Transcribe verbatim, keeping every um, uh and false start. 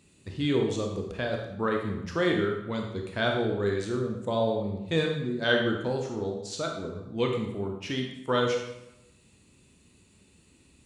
the heels of the path-breaking trader went the cattle raiser, and following him, the agricultural settler looking for cheap, fresh